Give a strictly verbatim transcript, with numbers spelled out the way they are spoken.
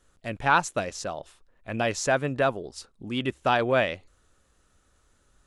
and past thyself, and thy seven devils leadeth thy way.